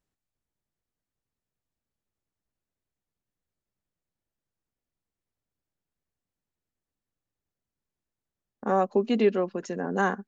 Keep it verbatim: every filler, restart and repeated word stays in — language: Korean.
아, 고기류로 보진 않아.